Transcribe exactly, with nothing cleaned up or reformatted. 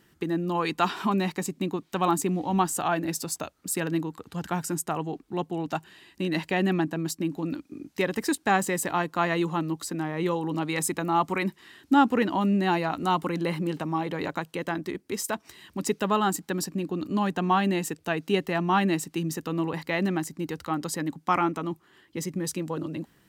noita on ehkä sitten niinku tavallaan siinä mun omassa aineistosta siellä niinku tuhatkahdeksansataaluvun lopulta, niin ehkä enemmän tämmöistä, niinku, tiedättekö, jos pääsee se aikaa ja juhannuksena ja jouluna vie sitä naapurin, naapurin onnea ja naapurin lehmiltä maidon ja kaikkea tämän tyyppistä. Mutta sitten tavallaan sitten tämmöiset niinku noita maineiset tai tieteen maineiset ihmiset on ollut ehkä enemmän sitten niitä, jotka on tosiaan niinku parantanut ja sitten myöskin voinut niinku